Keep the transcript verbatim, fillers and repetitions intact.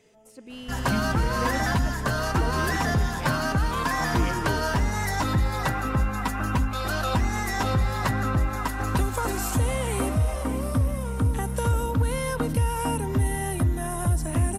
to be